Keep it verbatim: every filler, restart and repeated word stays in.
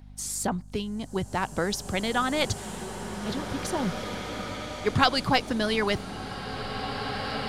something with that verse printed on it? I don't think so. You're probably quite familiar with